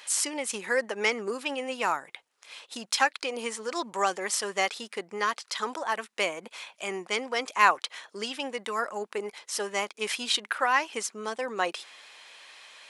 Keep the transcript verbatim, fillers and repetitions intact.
As soon as he heard the men moving in the yard, he tucked in his little brother so that he could not tumble out of bed, and then went out, leaving the door open so that if he should cry, his mother might